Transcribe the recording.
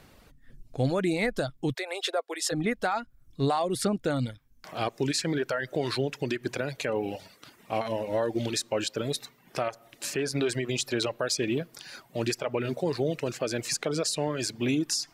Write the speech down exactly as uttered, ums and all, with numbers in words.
Como orienta o tenente da Polícia Militar, Lauro Santana. A Polícia Militar, em conjunto com o DIPTRAN, que é o, a, o órgão municipal de trânsito, tá, fez em dois mil e vinte e três uma parceria, onde eles trabalham em conjunto, onde fazendo fiscalizações, blitz,